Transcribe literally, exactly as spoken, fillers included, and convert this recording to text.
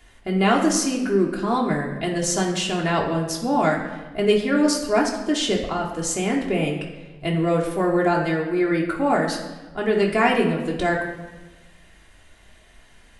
And now the sea grew calmer, and the sun shone out once more, and the heroes thrust the ship off the sandbank and rowed forward on their weary course under the guiding of the dark